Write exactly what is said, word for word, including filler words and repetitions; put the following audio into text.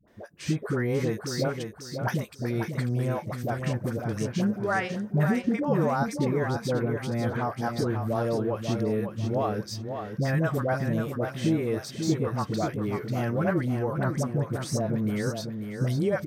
she created such, I think, communal affection for the position. Right, and I think people in the last two years have started to understand how absolutely vital what she did was. And I know for Bethany, like, she is super pumped about you. And whenever you work on something for seven years, and you have